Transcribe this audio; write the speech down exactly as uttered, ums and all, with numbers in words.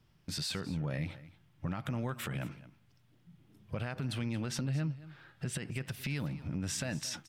is a certain way, we're not going to work for him. What happens when you listen to him is that you get the feeling and the sense